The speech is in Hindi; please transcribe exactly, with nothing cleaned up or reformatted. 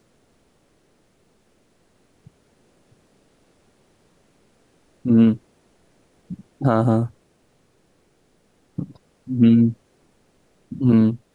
हम्म। हाँ हाँ। हम्म। हम्म।